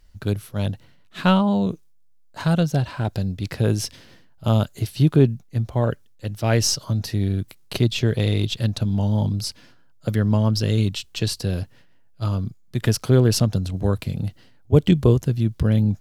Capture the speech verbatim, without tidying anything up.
good friend. How how does that happen? Because uh, if you could impart advice onto kids your age and to moms of your mom's age, just to um, because clearly something's working. What do both of you bring